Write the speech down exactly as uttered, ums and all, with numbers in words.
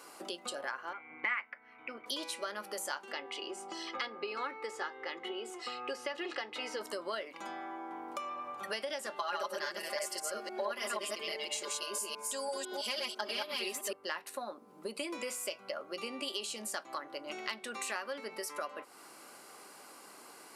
take Chauraha back to each one of the SAARC countries and beyond the SAARC countries to several countries of the world, whether as a part of another festival or as an academic showcase, to help again raise the platform within this sector, within the Asian subcontinent, and to travel with this property.